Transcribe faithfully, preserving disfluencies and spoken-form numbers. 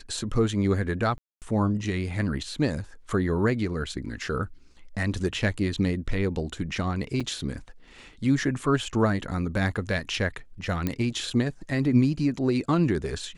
supposing you had adopted Form J. Henry Smith for your regular signature, and the check is made payable to John H. Smith, you should first write on the back of that check John H. Smith, and immediately under this